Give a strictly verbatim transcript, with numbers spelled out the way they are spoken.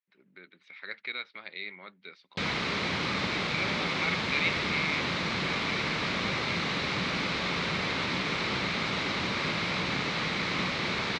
ب بس حاجات كده اسمها إيه، مواد ثقافية. اللي هو مش عارف تاريخ إيه.